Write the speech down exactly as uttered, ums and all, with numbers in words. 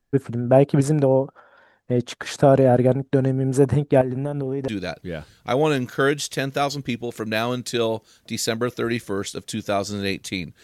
bir film. Belki bizim de o e, çıkış tarihi ergenlik dönemimize denk geldiğinden dolayı da. Do that. Yeah. I want to encourage ten thousand people from now until December thirty-first of two thousand eighteen.